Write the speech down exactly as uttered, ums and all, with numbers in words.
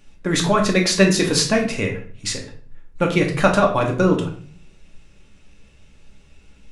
"There is quite an extensive estate here," he said, "not yet cut up by the builder."